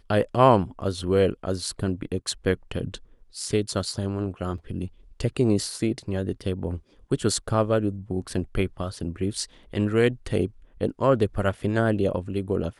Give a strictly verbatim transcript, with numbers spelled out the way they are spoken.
"I am, as well as can be expected," said Sir Simon grumpily, taking his seat near the table, which was covered with books and papers and briefs and red tape and all the paraphernalia of legal affairs.